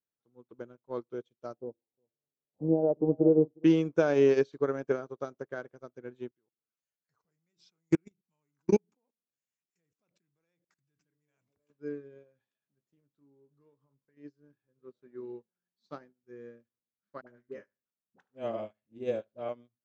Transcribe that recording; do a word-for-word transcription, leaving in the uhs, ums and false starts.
Molto ben accolto e accettato. Mi ha dato molto bene spinta e sicuramente mi ha dato tanta carica, tanta energia in più. The, the team to go home phase and also you signed the final game. Uh, yeah, um,